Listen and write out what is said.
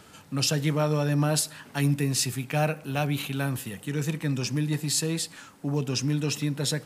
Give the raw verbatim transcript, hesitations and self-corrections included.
nos ha llevado además a intensificar la vigilancia. Quiero decir que en dos mil dieciséis hubo dos mil doscientas actividades